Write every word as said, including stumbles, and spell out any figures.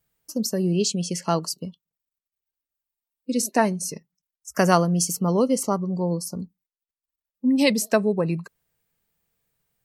свою речь миссис Хауксби. «Перестаньте», — сказала миссис Маллови слабым голосом. «У меня и без того болит».